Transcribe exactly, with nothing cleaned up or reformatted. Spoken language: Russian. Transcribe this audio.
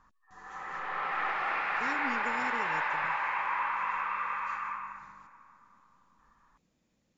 Я не говорил этого.